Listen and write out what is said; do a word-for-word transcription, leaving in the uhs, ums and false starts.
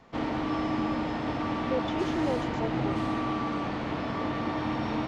Включи щенячий патруль.